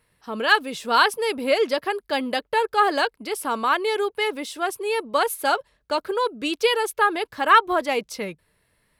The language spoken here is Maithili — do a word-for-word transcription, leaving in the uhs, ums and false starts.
हमरा विश्वास नहि भेल जखन कंडक्टर कहलक जे सामान्य रूपेँ विश्वसनीय बससभ कखनो बीचे रस्तामे खराब भऽ जाइत छैक।